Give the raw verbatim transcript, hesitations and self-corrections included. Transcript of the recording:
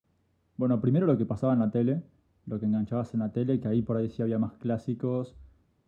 Bueno, primero lo que pasaba en la tele, lo que enganchabas en la tele, que ahí por ahí sí había más clásicos,